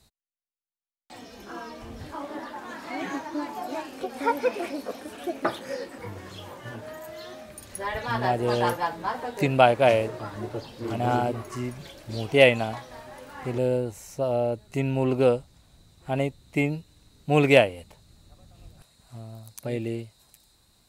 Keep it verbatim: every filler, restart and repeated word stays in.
माझे तीन बायका आहेत आणि आजी मोठी आहे ना तिला स तीन मुलगं आणि तीन मुलगे आहेत. पहिले